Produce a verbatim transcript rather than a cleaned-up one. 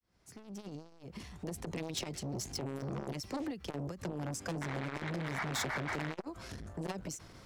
Следили достопримечательностям республики. Об этом мы рассказывали в одном из наших интервью. Запись